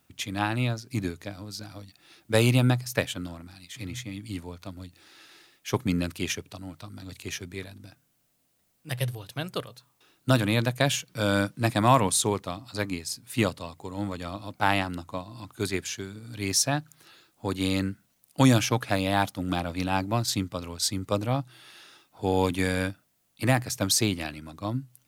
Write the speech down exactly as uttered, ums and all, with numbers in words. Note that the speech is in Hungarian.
csinálni, az idő kell hozzá, hogy beírjam meg, ez teljesen normális. Én is így voltam, hogy sok mindent később tanultam meg, vagy később életben. Neked volt mentorod? Nagyon érdekes. Nekem arról szólt az egész fiatalkorom, vagy a, a pályámnak a, a középső része, hogy én olyan sok helyen jártunk már a világban, színpadról színpadra, hogy én elkezdtem szégyelni magam,